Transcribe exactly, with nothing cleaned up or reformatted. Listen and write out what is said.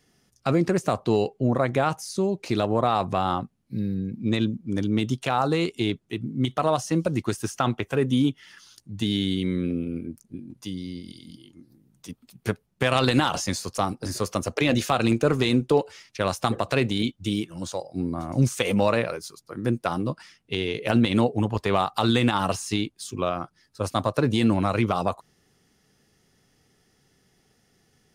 avevo intervistato un ragazzo che lavorava mh, nel, nel medicale e, e mi parlava sempre di queste stampe tre D di, di, di, per, per allenarsi in sostanza, in sostanza. Prima di fare l'intervento c'è la stampa tre D di, non lo so, un, un femore, adesso sto inventando, e, e almeno uno poteva allenarsi sulla, sulla stampa tre D e non arrivava